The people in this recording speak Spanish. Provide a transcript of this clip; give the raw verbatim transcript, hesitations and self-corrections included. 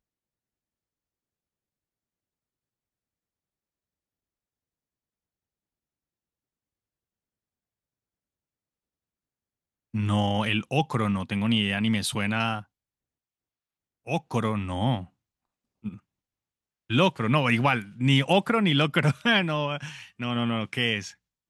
No, el ocro, no tengo ni idea, ni me suena. Ocro, no. Locro, no, igual, ni ocro ni locro. No, no, no, no, ¿qué es?